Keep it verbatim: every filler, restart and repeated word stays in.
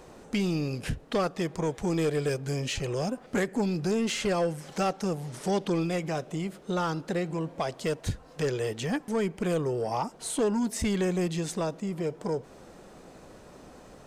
resping toate propunerile dânșilor, precum dânsii au dat votul negativ la întregul pachet de lege. Voi prelua soluțiile legislative propuse